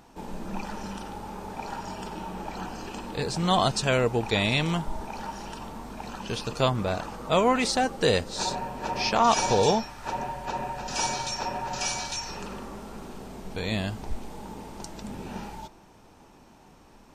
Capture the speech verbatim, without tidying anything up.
It's not a terrible game. Just the combat. I already said this. Sharp Paul. But yeah.